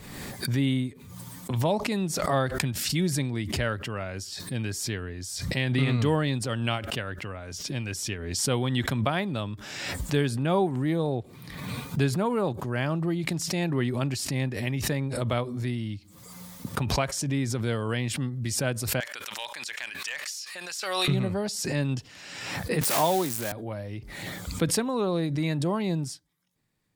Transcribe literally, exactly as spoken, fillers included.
The Vulcans are confusingly characterized in this series, and the mm. Andorians are not characterized in this series. So when you combine them, there's no real there's no real ground where you can stand where you understand anything about the complexities of their arrangement besides the fact that the Vulcans are kind of dicks in this early mm-hmm. universe, and it's always that way. But similarly, the Andorians,